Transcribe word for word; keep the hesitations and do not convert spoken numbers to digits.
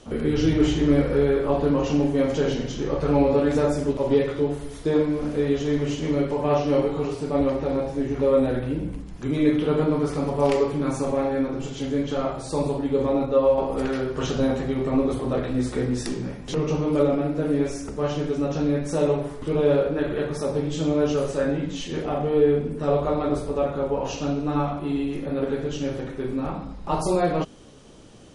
Jeżeli myślimy o tym, o czym mówiłem wcześniej, czyli o termomodernizacji obiektów, w tym jeżeli myślimy poważnie o wykorzystywaniu alternatywnych źródeł energii, gminy, które będą występowały o dofinansowanie na te przedsięwzięcia, są zobligowane do y, posiadania takiego planu gospodarki niskoemisyjnej. Kluczowym elementem jest właśnie wyznaczenie celów, które jako strategiczne należy ocenić, aby ta lokalna gospodarka była oszczędna i energetycznie efektywna. A co najważniejsze,